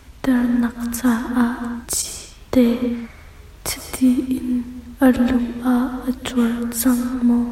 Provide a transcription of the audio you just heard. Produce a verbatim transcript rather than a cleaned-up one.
Darnak caah ci te chiti in a lung ah a ṭuar cang maw?